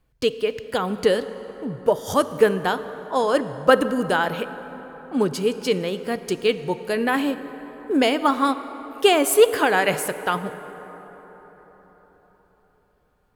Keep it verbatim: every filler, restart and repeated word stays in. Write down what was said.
Ticket counter بہت گندا اور بدبودار ہے۔ مجھے چنئی کا ٹکٹ بک کرنا ہے، میں وہاں کیسے کھڑا رہ سکتا ہوں؟